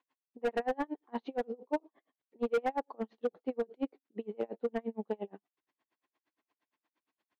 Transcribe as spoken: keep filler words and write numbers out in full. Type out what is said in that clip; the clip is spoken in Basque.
Derradan hasi orduko, nirea konstruktibotik bideratu nahi nukeela.